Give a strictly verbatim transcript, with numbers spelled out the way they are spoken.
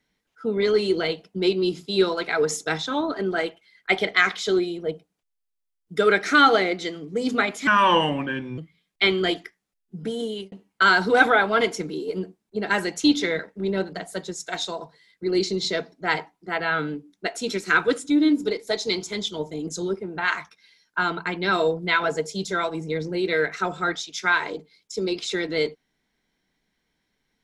who really like made me feel like I was special and like I could actually like go to college and leave my town and and like be uh, whoever I wanted to be. And you know, as a teacher, we know that that's such a special relationship that that um that teachers have with students, but it's such an intentional thing. So looking back, um, I know now as a teacher all these years later how hard she tried to make sure that